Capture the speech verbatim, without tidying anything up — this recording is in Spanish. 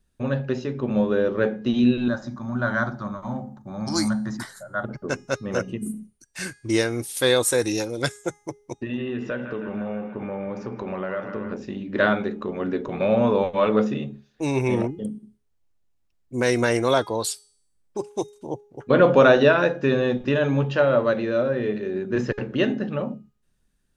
una especie como de reptil, así como un lagarto, ¿no? Como Uy, una especie de lagarto, me imagino. bien feo sería, ¿verdad? Sí, exacto, como, como esos como lagartos así grandes, como el de Komodo o algo así, me Ujú, imagino. me imagino la cosa. Bueno, por allá este, tienen mucha variedad de, de serpientes, ¿no?